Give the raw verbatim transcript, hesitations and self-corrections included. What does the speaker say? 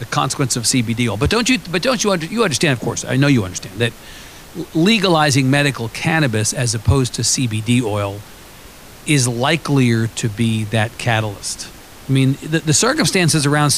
the consequence of C B D oil. But don't you? But don't you? Under, you understand? Of course, I know you understand that legalizing medical cannabis as opposed to C B D oil is likelier to be that catalyst. I mean, the, the circumstances around